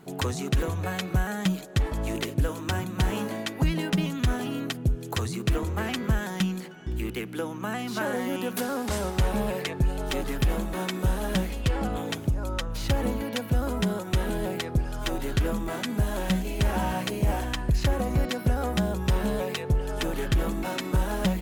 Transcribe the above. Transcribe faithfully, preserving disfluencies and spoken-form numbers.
Cause you blow my mind, you they blow my mind. Will you be mine? Cause you blow my mind, you they blow my mind. Shawty, you they blow my mind, you they blow my mind. mm. Shawty, you they blow my mind, you they blow my mind. Yeah, yeah. Shawty, you they blow my mind, you they blow my mind.